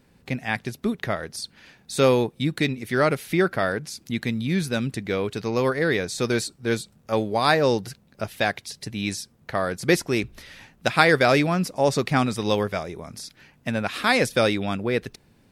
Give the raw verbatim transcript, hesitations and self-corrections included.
can act as boot cards. So you can, if you're out of fear cards, you can use them to go to the lower areas. So there's there's a wild effect to these cards. So basically, the higher value ones also count as the lower value ones. And then the highest value one way at the